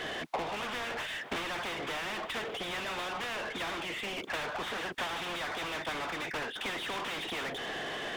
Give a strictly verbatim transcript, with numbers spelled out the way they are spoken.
කොහොමද මේ රටේ දැනට තියෙනවද යම්කිසි කුසලතාවයක් එහෙම නැත්නම් අපි මේක ස්කිල් ෂෝටේජ් කියලා